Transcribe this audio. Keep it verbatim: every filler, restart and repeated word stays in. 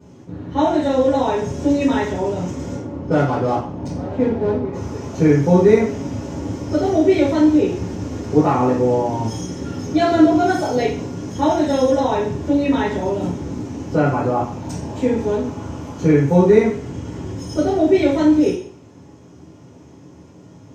考慮咗好耐，終於買咗啦。真係買咗啊？全部全部添？覺得冇必要分期。好大壓力喎。又咪冇咁嘅實力，考慮咗好耐，終於買咗啦。真係買咗啊？全款。全部添？覺得冇必要分期。